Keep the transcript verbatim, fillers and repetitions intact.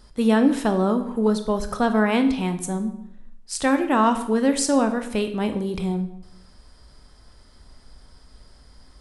The young fellow, who was both clever and handsome, started off whithersoever fate might lead him.